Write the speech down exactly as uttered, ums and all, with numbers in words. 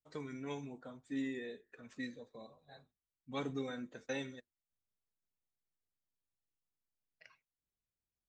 صحيت من النوم وكان في كان في زفارة يعني. برضو انت فاهم.